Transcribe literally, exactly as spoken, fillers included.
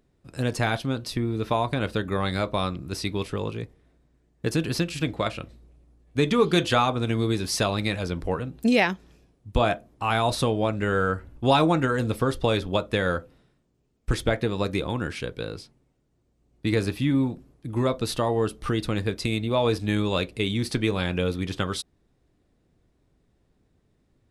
an attachment to the Falcon if they're growing up on the sequel trilogy? It's, a, it's an interesting question. They do a good job in the new movies of selling it as important. Yeah. But I also wonder, well, I wonder in the first place what their perspective of like the ownership is. Because if you grew up with Star Wars pre twenty fifteen, you always knew like it used to be Lando's, we just never saw.